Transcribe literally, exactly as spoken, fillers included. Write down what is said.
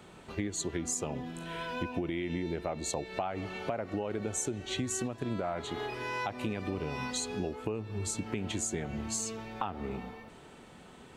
ressurreição, e por ele levados ao Pai, para a glória da Santíssima Trindade, a quem adoramos, louvamos e bendizemos. Amém.